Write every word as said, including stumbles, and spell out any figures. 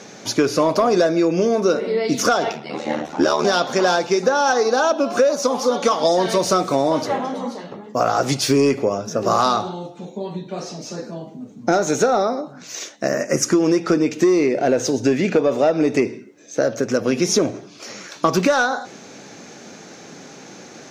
Parce que cent ans, il a mis au monde Yitzhak. Là, on est après la Hakeda, il a à peu près cent quarante, cent cinquante. Voilà, vite fait, quoi, ça va. Pourquoi on vit pas cent cinquante maintenant? Hein, c'est ça, hein. Euh, est-ce qu'on est connecté à la source de vie comme Abraham l'était? Ça, peut-être la vraie question. En tout cas, hein,